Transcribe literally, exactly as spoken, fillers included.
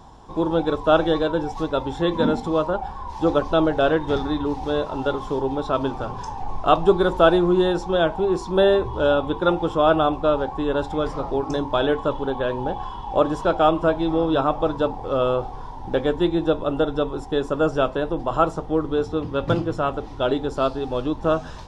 पूर्व में गिरफ्तार किया गया था, जिसमें अभिषेक अरेस्ट हुआ था, जो घटना में डायरेक्ट ज्वेलरी लूट में अंदर शोरूम में शामिल था। अब जो गिरफ्तारी हुई है इसमें आठवीं इसमें विक्रम कुशवाहा नाम का व्यक्ति अरेस्ट हुआ, जिसका कोड नेम पायलट था पूरे गैंग में, और जिसका काम था कि वो यहाँ पर जब डकैती की जब अंदर जब इसके सदस्य जाते हैं तो बाहर सपोर्ट बेस वेपन के साथ गाड़ी के साथ ये मौजूद था।